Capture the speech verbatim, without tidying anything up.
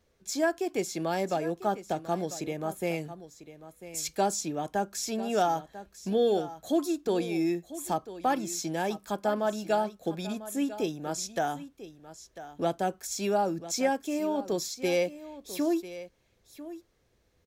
打ち明けてしまえばよかったかもしれません。しかし私にはもう虚偽というさっぱりしない塊がこびりついていました。私は打ち明けようとしてひょい